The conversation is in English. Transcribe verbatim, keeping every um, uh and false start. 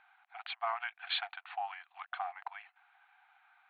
That's about it. I sent it fully electronically.